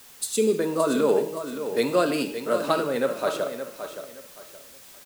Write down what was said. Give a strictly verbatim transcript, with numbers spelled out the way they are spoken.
పశ్చిమ బెంగాల్లో బెంగాలీ ప్రధానమైన భాష.